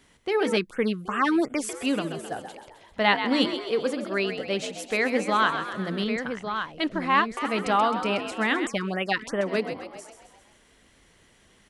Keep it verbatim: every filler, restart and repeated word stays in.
There was a pretty violent dispute on the subject, but at length it was agreed that they should spare his life in the meantime, and perhaps have a dog dance round him when they got to their wigwams.